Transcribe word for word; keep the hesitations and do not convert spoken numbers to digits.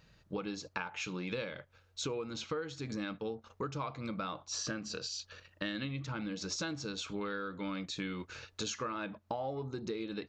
what is actually there. So in this first example, we're talking about census. And anytime there's a census, we're going to describe all of the data that